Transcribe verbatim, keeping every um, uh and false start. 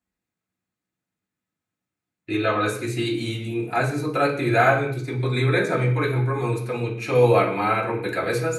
Sí, la verdad es que sí. ¿Y haces otra actividad en tus tiempos libres? A mí, por ejemplo, me gusta mucho armar rompecabezas.